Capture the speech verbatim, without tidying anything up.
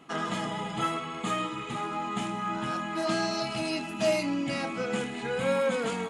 I believe they never could.